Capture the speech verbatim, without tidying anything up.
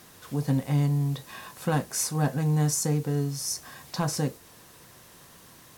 with an end, Flex rattling their sabers, Tussock